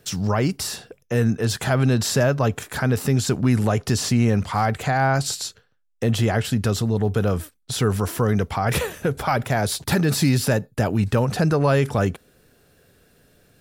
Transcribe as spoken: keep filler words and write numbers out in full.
right. And as Kevin had said, like kind of things that we like to see in podcasts. And she actually does a little bit of sort of referring to pod, podcast tendencies that, that we don't tend to like, like